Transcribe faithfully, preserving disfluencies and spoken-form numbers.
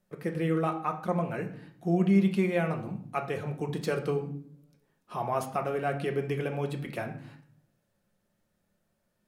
ക്കെതിരെയുള്ള അക്രമങ്ങൾ കൂടിയിരിക്കുകയാണെന്നും അദ്ദേഹം കൂട്ടിച്ചേർത്തു. ഹമാസ് തടവിലാക്കിയ ബന്ദികളെ മോചിപ്പിക്കാൻ